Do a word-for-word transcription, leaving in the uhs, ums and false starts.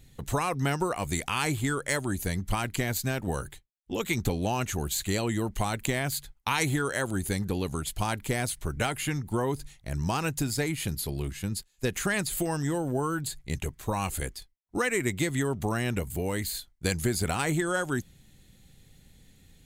a proud member of the I Hear Everything Podcast Network. Looking to launch or scale your podcast? I Hear Everything delivers podcast production, growth, and monetization solutions that transform your words into profit. Ready to give your brand a voice? Then visit I Hear Everything.